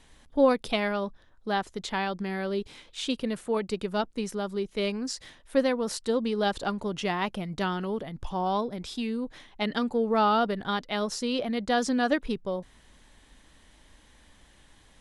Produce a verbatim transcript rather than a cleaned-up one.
"Poor Carol," laughed the child merrily. "She can afford to give up these lovely things, for there will still be left Uncle Jack and Donald and Paul and Hugh and Uncle Rob and Aunt Elsie and a dozen other people."